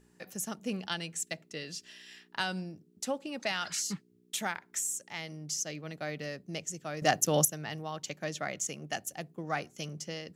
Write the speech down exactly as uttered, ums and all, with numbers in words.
for something unexpected. Um, talking about tracks, and so you want to go to Mexico, that's awesome. And while Checo's racing, that's a great thing to